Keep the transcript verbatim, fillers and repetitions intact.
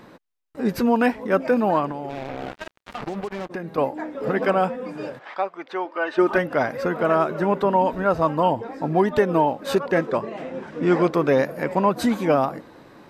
いつもねやってるのはあのぼんぼりの点灯、それから各町会商店会、それから地元の皆さんの模擬店の出店ということで、この地域が